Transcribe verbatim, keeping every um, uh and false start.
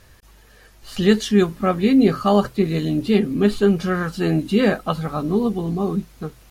Следстви управленийӗ халӑх телелӗнче, мессенджерсенче асӑрханула пулма ыйтнӑ.